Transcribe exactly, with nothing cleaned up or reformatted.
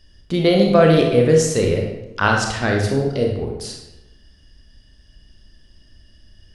Did anybody ever see it? Asked Hazel Edwards.